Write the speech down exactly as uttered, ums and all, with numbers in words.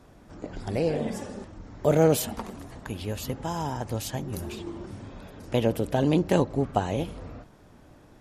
Jaleo. Horroroso. Que yo sepa, dos años. Pero totalmente ocupa, ¿eh?